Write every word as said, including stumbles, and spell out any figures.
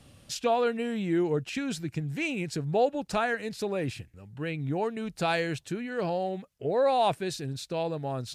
Installer near you, or choose the convenience of mobile tire installation. They'll bring your new tires to your home or office and install them on site.